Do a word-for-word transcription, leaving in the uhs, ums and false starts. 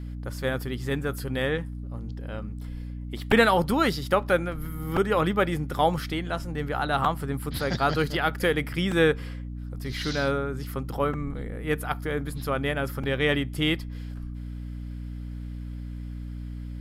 Das wäre natürlich sensationell. Und ähm, ich bin dann auch durch. Ich glaube, dann würde ich auch lieber diesen Traum stehen lassen, den wir alle haben für den Futsal, gerade durch die aktuelle Krise. Natürlich schöner, sich von Träumen jetzt aktuell ein bisschen zu ernähren, als von der Realität.